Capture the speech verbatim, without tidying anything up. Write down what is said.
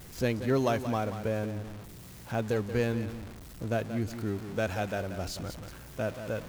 think your life might have been had there been that youth group that had that investment, that, that